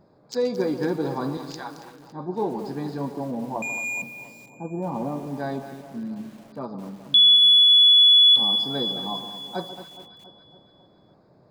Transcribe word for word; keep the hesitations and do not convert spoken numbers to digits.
这个 Eclipse 的环境下，啊，不过我这边是用中文化，它这边好像应该嗯叫什么啊之类的哈啊。